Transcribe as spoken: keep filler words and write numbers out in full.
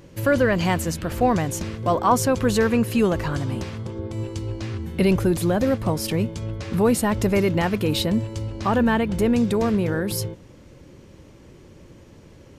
further enhances performance while also preserving fuel economy. It includes leather upholstery, voice-activated navigation, automatic dimming door mirrors,